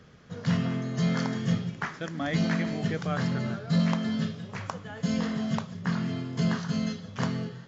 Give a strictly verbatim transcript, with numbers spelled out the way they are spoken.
Sir mic उनके मुंह के पास करना है।